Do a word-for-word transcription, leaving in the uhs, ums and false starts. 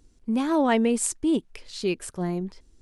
"Now I may speak," she exclaimed.